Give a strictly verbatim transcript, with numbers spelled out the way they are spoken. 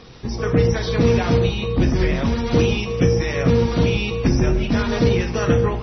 It's the recession, we got weed for sale, weed for sale, weed for sale. Economy is gonna grow.